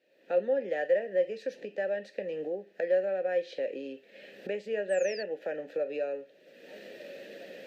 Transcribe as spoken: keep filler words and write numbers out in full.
El molt lladre degué sospitar abans que ningú allò de la baixa i, ves-hi al darrere bufant un flabiol.